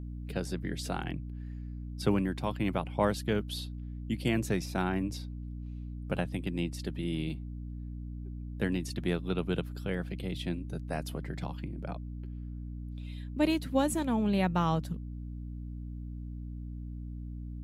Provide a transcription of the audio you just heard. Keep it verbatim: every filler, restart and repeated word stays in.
because of your sign. So when you're talking about horoscopes, you can say signs, but I think it needs to be, there needs to be a little bit of clarification that that's what you're talking about. But it wasn't only about